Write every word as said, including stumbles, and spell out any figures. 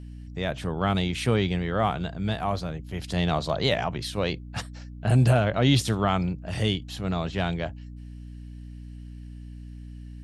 the actual run. Are you sure you're going to be right? And I was only fifteen. I was like, yeah, I'll be sweet. And uh, I used to run heaps when I was younger.